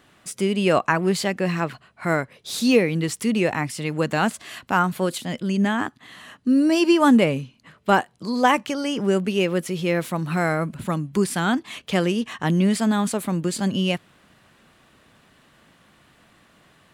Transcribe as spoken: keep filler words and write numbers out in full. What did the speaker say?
studio. I wish I could have her here in the studio actually with us, but unfortunately not. Maybe one day. But luckily, we'll be able to hear from her from Busan. Kelly, a news announcer from Busan E F